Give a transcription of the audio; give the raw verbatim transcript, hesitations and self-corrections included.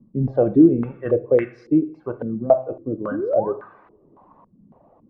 In so doing, it equates states with a rough equivalence under